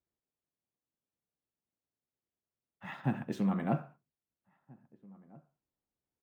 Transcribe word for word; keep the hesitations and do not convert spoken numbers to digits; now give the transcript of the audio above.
¿Es una amenaza?